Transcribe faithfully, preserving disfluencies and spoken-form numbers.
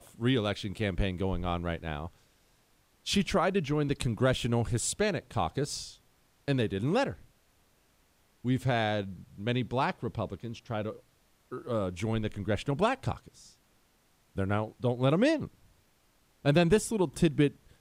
re-election campaign going on right now. She tried to join the Congressional Hispanic Caucus, and they didn't let her. We've had many black Republicans try to uh, join the Congressional Black Caucus. They're now don't let them in. And then this little tidbit